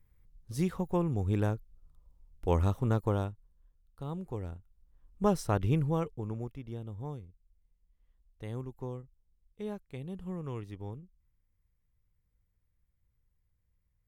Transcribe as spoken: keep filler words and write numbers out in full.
যিসকল মহিলাক পঢ়া-শুনা কৰা, কাম কৰা বা স্বাধীন হোৱাৰ অনুমতি দিয়া নহয় তেওঁলোকৰ এয়া কেনেধৰণৰ জীৱন?